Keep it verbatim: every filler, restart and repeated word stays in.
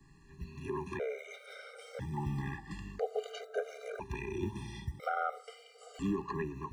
Gli europei non cittadini europei, ma io credo